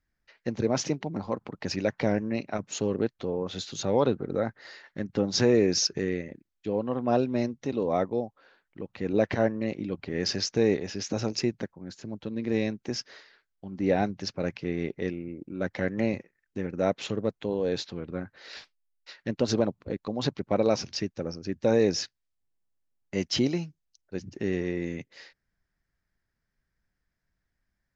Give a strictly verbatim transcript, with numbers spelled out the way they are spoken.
Entre más tiempo mejor, porque así la carne absorbe todos estos sabores, ¿verdad? Entonces, eh, yo normalmente lo hago, lo que es la carne y lo que es, este, es esta salsita con este montón de ingredientes un día antes para que el, la carne de verdad absorba todo esto, ¿verdad? Entonces, bueno, eh, ¿cómo se prepara la salsita? La salsita es eh, chile, pues, eh,